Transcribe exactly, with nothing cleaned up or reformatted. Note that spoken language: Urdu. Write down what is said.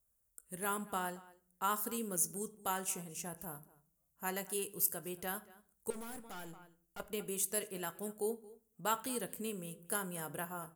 رامپال آخری مضبوط پال شہنشاہ تھا، حالانکہ اس کا بیٹا کمار پال اپنے بیشتر علاقوں کو باقی رکھنے میں کامیاب رہا۔